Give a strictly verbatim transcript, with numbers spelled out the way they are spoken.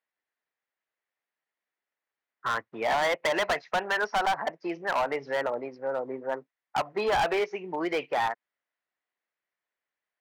हाँ किया है पहले बचपन में तो साला हर चीज में all is well all is well all is well. अब भी अभी इसी की मूवी देख के आया।